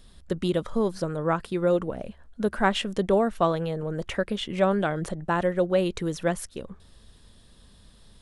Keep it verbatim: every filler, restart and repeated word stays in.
The beat of hooves on the rocky roadway, the crash of the door falling in when the Turkish gendarmes had battered away to his rescue.